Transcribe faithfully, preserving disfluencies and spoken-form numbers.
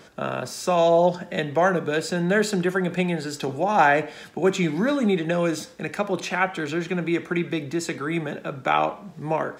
uh, Saul and Barnabas, and there's some differing opinions as to why, but what you really need to know is in a couple chapters, there's going to be a pretty big disagreement about Mark.